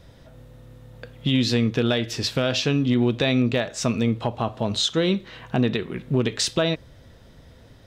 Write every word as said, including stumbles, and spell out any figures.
using the latest version, you will then get something pop up on screen, and it, it would explain